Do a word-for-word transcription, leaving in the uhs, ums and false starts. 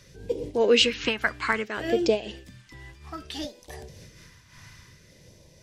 What was your favorite part about the day? Her cake.